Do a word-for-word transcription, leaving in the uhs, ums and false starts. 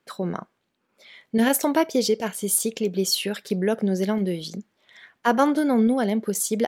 trauma. Ne restons pas piégés par ces cycles et blessures qui bloquent nos élans de vie. Abandonnons-nous à l'impossible